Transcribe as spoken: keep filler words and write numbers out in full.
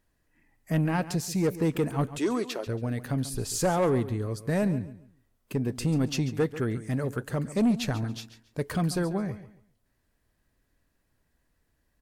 and not to see if they can outdo each other when it comes to salary deals. Then can the team achieve victory and overcome any challenge that comes their way.